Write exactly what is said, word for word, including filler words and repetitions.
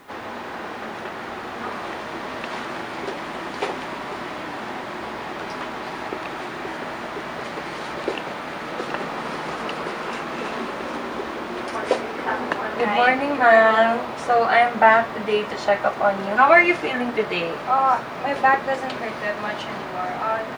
Good morning, ma'am. So, I'm back today to check up on you. How are you feeling today? Oh, my back doesn't hurt that much anymore. Uh,